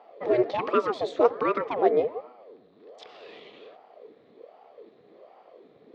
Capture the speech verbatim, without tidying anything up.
Une qui présent ce soir peut témoigner.